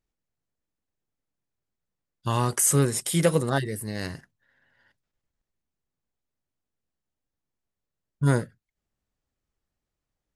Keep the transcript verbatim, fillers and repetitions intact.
ああ、そうです。聞いたことないですね。はい。